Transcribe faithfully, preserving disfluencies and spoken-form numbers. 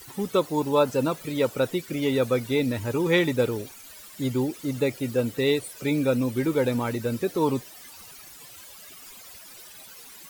ಅಭೂತಪೂರ್ವ ಜನಪ್ರಿಯ ಪ್ರತಿಕ್ರಿಯೆಯ ಬಗ್ಗೆ ನೆಹರು ಹೇಳಿದರು. ಇದು ಇದ್ದಕ್ಕಿದ್ದಂತೆ ಸ್ಪ್ರಿಂಗ್ ಅನ್ನು ಬಿಡುಗಡೆ ಮಾಡಿದಂತೆ ತೋರುತ್ತಿದೆ.